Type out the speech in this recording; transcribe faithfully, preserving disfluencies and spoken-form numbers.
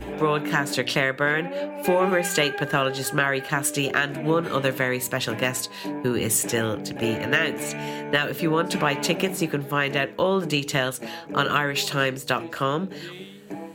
broadcaster Claire Byrne, former state pathologist Mary Cassidy, and one other very special guest who is still to be announced. Now, if you want to buy tickets, you can find out all the details on irish times dot com.